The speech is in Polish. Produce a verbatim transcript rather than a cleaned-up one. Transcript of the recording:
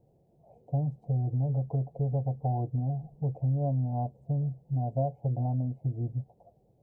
Szczęście jednego krótkiego popołudnia uczyniło mnie obcym na zawsze dla mej siedziby.